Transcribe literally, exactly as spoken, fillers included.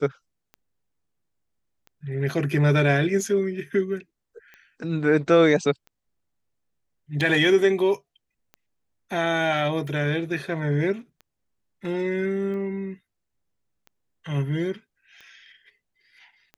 Exacto. Mejor que matar a alguien, según yo, igual. En, en todo caso. Dale, yo te tengo a otra. A ver, déjame ver. Um, a ver.